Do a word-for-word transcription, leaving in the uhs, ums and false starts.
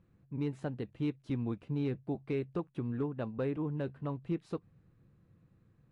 មានសន្តិភាពជាមួយគ្នាពួកគេទុកចំនួនដើម្បីរស់នៅក្នុងភាពសុខ